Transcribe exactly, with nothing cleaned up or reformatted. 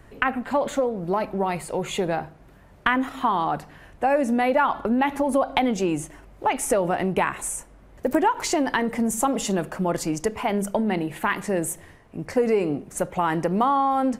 agricultural like rice or sugar, and hard, those made up of metals or energies like silver and gas. The production and consumption of commodities depends on many factors, including supply and demand,